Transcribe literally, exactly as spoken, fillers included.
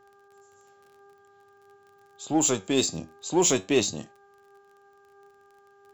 слушать песни слушать песни